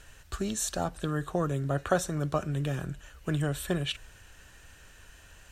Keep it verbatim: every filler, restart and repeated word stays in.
Please stop the recording by pressing the button again when you have finished.